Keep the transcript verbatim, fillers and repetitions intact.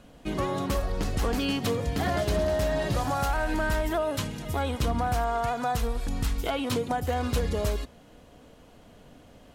Come around my zone, when you come around my zone, yeah, you make my temperature.